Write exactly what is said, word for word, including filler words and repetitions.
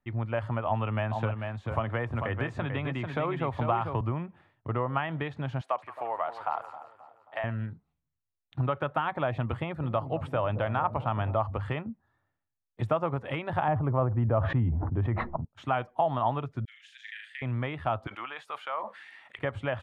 ik moet leggen met andere mensen. Andere mensen van ik weet, oké, okay, dit zijn de dingen die ik sowieso die ik vandaag sowieso... wil doen, waardoor mijn business een stapje voorwaarts gaat. En omdat ik dat takenlijstje aan het begin van de dag opstel en daarna pas aan mijn dag begin, is dat ook het enige eigenlijk wat ik die dag zie. Dus ik sluit al mijn andere to-do's, dus ik heb geen mega to-do-list of zo. Ik heb slechts